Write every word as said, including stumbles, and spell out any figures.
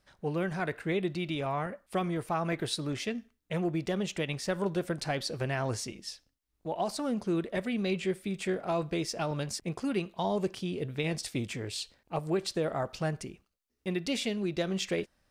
We'll learn how to create a D D R from your FileMaker solution, and we'll be demonstrating several different types of analyses. We'll also include every major feature of Base Elements, including all the key advanced features, of which there are plenty. In addition, we demonstrate